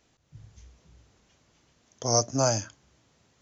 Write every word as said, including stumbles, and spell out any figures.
блатная